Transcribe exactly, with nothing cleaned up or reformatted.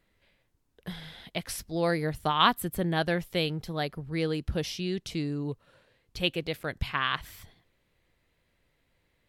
explore your thoughts. It's another thing to like really push you to take a different path.